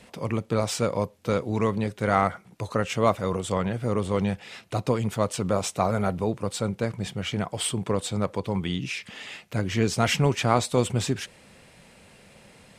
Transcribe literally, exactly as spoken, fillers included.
Odlepila se od úrovně, která pokračovala v eurozóně. V eurozóně tato inflace byla stále na dvou procentech, my jsme šli na osm procent a potom výš, takže značnou část toho jsme si